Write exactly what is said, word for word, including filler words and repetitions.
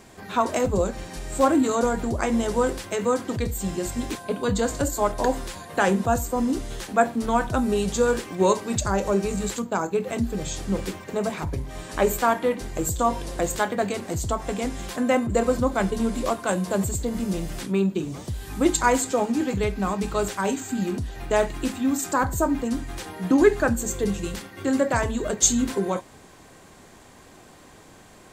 However, for a year or two, I never ever took it seriously. It was just a sort of time pass for me, but not a major work which I always used to target and finish. No, it never happened. I started, I stopped, I started again, I stopped again, and then there was no continuity or con consistency main maintained, which I strongly regret now, because I feel that if you start something, do it consistently till the time you achieve what